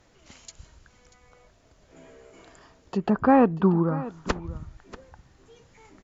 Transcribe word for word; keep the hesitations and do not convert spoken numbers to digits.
ты такая дура